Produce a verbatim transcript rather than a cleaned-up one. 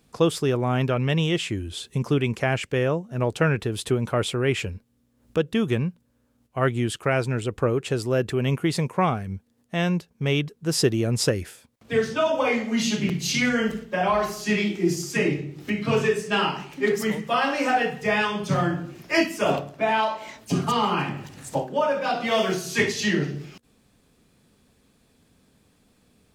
closely aligned on many issues, including cash bail and alternatives to incarceration. But Dugin argues Krasner's approach has led to an increase in crime and made the city unsafe. There's no way we should be cheering that our city is safe, because it's not. If we finally had a downturn, it's about time. But what about the other six years?